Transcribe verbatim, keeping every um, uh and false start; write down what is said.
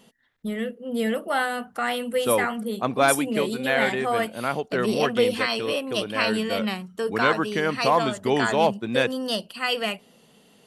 nhiều lúc nhiều lúc uh, coi em vê So xong thì I'm cũng glad suy we killed nghĩ the nhưng mà narrative, thôi, and, and I hope tại there are vì more em vê games that hay với kill, em kill the nhạc hay, cho narrative. nên But là tôi coi whenever thì Cam hay Thomas rồi, tôi goes coi off, thì the tự Nets nhiên nhạc hay và